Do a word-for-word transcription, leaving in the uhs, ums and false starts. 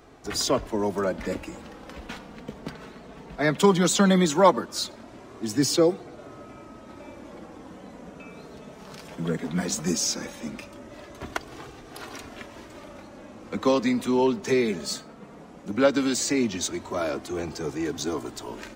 I've sought for over a decade. I am told your surname is Roberts. Is this so? You recognize this, I think. According to old tales, the blood of a sage is required to enter the observatory.